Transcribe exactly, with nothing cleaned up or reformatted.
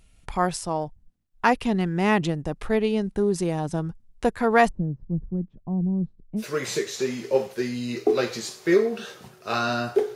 parcel. I can imagine the pretty enthusiasm, the caresses with which almost three sixty of the latest build. Uh,